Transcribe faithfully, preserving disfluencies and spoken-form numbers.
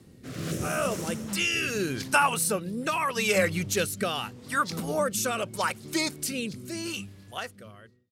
Oh, my dude! That was some gnarly air you just got! Your board shot up like fifteen feet! Lifeguard.